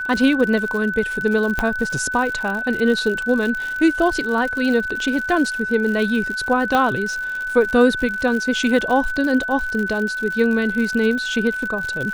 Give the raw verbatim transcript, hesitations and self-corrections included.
and he would never go and bid for the mill on purpose to spite her, an innocent woman, who thought it likely enough that she had danced with him in their youth at Squire Darley's, for at those big dances she had often and often danced with young men whose names she had forgotten.